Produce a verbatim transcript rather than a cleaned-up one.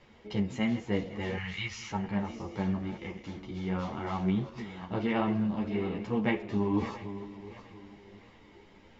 can sense that there is some kind of a paranormal activity uh, around me. Okay, um, okay, throwback to